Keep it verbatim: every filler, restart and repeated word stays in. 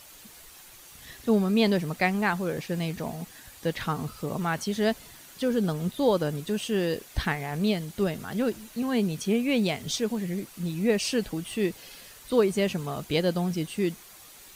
就我们面对什么尴尬或者是那种的场合嘛，其实就是能做的你就是坦然面对嘛，就因为你其实越掩饰或者是你越试图去做一些什么别的东西去